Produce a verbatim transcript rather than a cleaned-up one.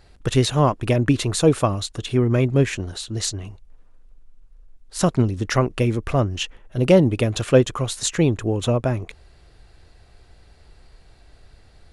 but his heart began beating so fast that he remained motionless, listening. Suddenly the trunk gave a plunge, and again began to float across the stream towards our bank.